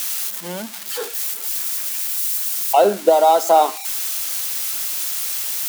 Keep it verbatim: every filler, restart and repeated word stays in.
अल दरासा